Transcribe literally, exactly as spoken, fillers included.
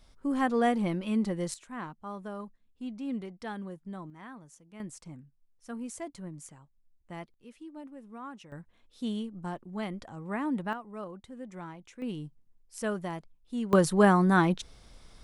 who had led him into this trap, although he deemed it done with no malice against him. So he said to himself that if he went with Roger, he but went a roundabout road to the dry tree, so that he was well nigh